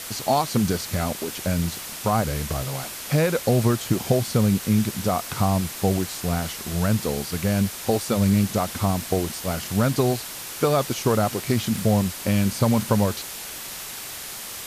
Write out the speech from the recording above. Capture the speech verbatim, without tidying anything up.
this awesome discount, which ends Friday, by the way, head over to wholesalinginc.com forward slash rentals. Again, wholesalinginc.com forward slash rentals. Fill out the short application form, and someone from our